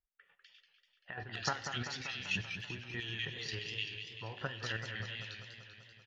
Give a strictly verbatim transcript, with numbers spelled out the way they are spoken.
As an approximation, we use a multivariate